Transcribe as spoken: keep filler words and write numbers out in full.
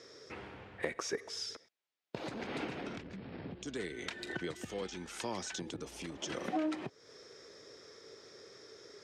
X six. Today, we are forging fast into the future.